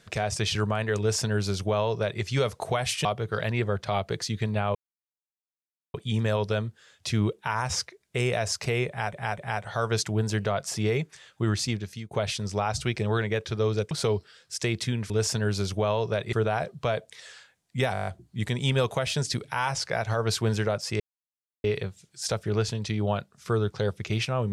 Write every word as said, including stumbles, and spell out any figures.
podcast. I should remind our listeners as well that if you have questions on the topic or any of our topics, you can now email them to ask ask at, at, at harvest windsor dot c a. We received a few questions last week and we're going to get to those. At, so stay tuned for listeners as well that for that. But yeah, you can email questions to ask at harvest windsor dot c a. If stuff you're listening to, you want further clarification on, we